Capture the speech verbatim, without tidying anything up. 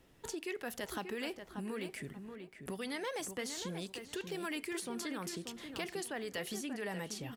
Les particules peuvent être appelées molécules. Pour une même espèce chimique, toutes les molécules sont identiques, quel que soit l'état physique de la matière.